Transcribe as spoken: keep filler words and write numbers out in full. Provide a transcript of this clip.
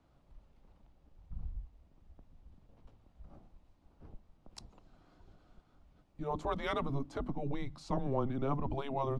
You know, toward the end of the typical week, someone inevitably, whether